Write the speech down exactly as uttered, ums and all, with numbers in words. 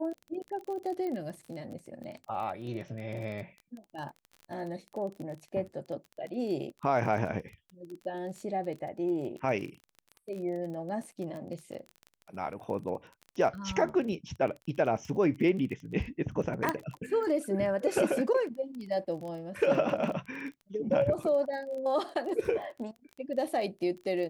計画を立てるのが好きなんですよね。ああ、いいですね。なんか、あの飛行機のチケット取ったり、はいはいはい。時間調べたりっはい。ていうのが好きなんです。なるほど。じゃあ、近くはい。にしたら、いたらすごい便利ですね。悦子さんがいたあ、そうですね。私、すごい便利だと思いますよ。ら。旅行なるほど。の相談をあの見に行ってくださいって言ってる